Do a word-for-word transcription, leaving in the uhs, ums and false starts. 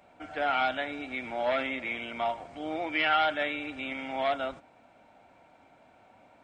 عليهم غير المغضوب عليهم ولا